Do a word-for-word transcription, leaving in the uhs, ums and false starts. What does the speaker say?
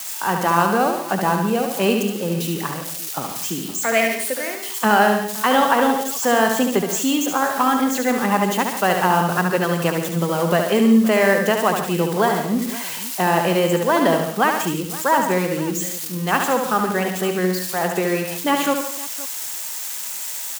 Adago, Adagio, A D A G I O, T's. Are they on Instagram? Uh, I don't I don't uh, think the T's are on Instagram. I haven't checked, but um, I'm going to link everything below. But in their Deathwatch Beetle blend, uh, it is a blend of black tea, raspberry leaves, natural pomegranate flavors, raspberry, natural